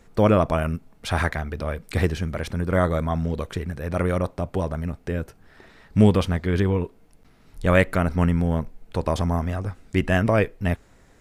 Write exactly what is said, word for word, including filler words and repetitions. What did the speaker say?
todella paljon sähäkämpi toi kehitysympäristö nyt reagoimaan muutoksiin, että ei tarvitse odottaa puolta minuuttia, että muutos näkyy sivulla. Ja veikkaan, että moni muu on tota samaa mieltä. Viteen tai ne.